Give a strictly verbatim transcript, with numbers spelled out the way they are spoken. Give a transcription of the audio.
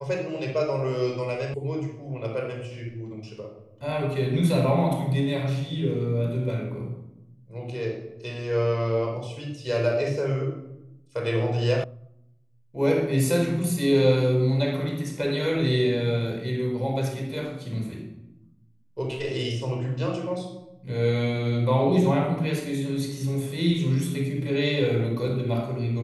En fait, nous, on n'est pas dans le dans la même promo, du coup, on n'a pas le même sujet que vous, donc je sais pas. Ah OK, nous c'est vraiment un truc d'énergie, heu, à deux balles, quoi. OK et heu, ensuite, il y a la S A E, fallait le rendre hier. Ouais et ça, du coup, c'est, heu, mon acolyte espagnol et heu et le grand basketteur qui l'ont fait. OK et ils s'en occupent bien, tu penses? Heu, bah, en gros, ils ont rien compris à ce que ce qu'ils ont fait, ils ont juste récupéré, heu, le code de Marco le Rigolo.